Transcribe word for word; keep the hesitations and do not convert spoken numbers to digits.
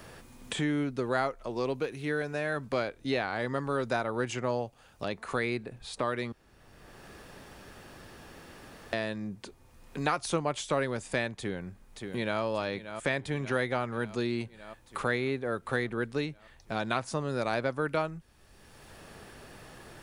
to the route a little bit here and there, but yeah, I remember that original like Kraid starting, and not so much starting with Phantoon. You know, like you know, Phantoon, you know, Dragon, you know, Ridley, you know, Kraid or Kraid Ridley. Uh, not something that I've ever done.